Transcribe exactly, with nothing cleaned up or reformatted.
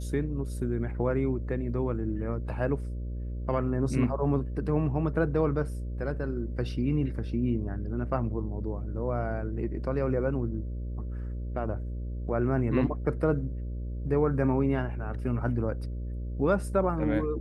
نصين، نص محوري والتاني دول اللي هو التحالف. طبعا نص امم محوري هم هم هم ثلاث دول بس، ثلاثة الفاشيين الفاشيين يعني اللي انا فاهمه في الموضوع، اللي هو ايطاليا واليابان وال بتاع ده والمانيا، اللي هم امم اكتر ثلاث دول دمويين يعني احنا عارفينهم لحد دلوقتي. وبس طبعا. تمام.